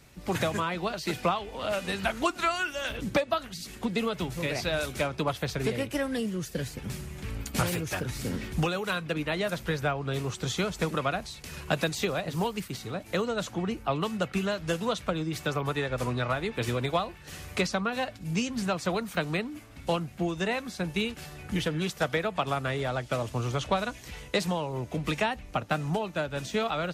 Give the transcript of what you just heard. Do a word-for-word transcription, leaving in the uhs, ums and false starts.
Porteu-me aigua, sisplau. Des de control, Pepa, continua tu, que és el que tu vas fer servir ahir. Jo crec que era una il·lustració. Perfecte. Voleu una endevinalla després d'una il·lustració? Esteu preparats? Atenció, eh? És molt difícil, eh? Heu de descobrir el nom de pila de dues periodistes del Matí de Catalunya Ràdio, que es diuen igual, que s'amaga dins del següent fragment on podrem sentir Josep Lluís Trapero parlant ahir a l'acte dels Mossos d'Esquadra. És molt complicat, per tant, molta atenció. A veure